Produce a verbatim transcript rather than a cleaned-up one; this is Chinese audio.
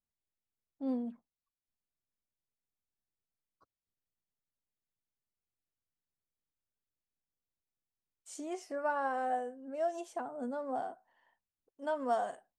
嗯其实吧，没有你想的那么那么。